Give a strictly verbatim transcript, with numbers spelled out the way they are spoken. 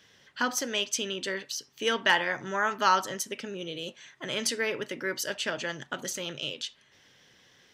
help to make teenagers feel better, more involved into the community, and integrate with the groups of children of the same age.